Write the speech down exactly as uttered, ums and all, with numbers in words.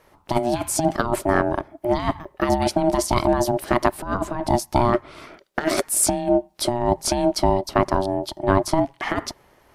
Deine Jahrzehntaufnahme. Ne? Also ich nehme das ja immer so Freitag vor, heute ist der achtzehnter zehnter zweitausendneunzehn, hat